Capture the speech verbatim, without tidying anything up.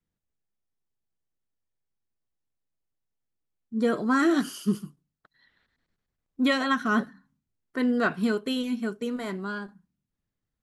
เยอะมาก เยอะนะคะ เป็นแบบเฮลตี้เฮลตี้แมนมาก